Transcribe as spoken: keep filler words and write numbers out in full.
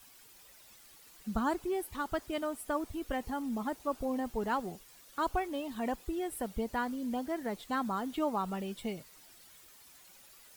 ભારતીય સ્થાપત્યનો સૌથી પ્રથમ મહત્વપૂર્ણ પુરાવો આપણને હડપ્પીય સભ્યતાની નગર રચનામાં જોવા મળે છે.